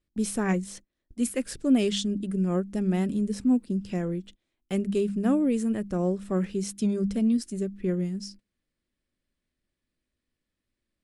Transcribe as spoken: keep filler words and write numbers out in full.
Besides, this explanation ignored the man in the smoking carriage and gave no reason at all for his simultaneous disappearance.